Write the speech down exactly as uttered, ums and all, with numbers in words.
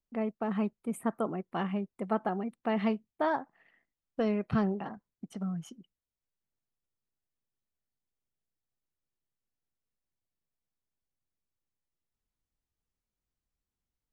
がいっぱい入って、砂糖もいっぱい入って、バターもいっぱい入った、そういうパンが一番美味しいです。